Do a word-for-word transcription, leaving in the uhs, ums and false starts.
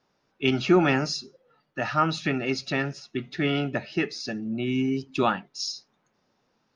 In humans, the hamstring extends between the hips and knee joints.